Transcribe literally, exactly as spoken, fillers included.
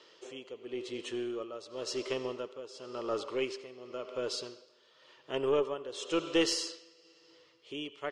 ability to, Allah's mercy came on that person, Allah's grace came on that person. And whoever understood this, he practiced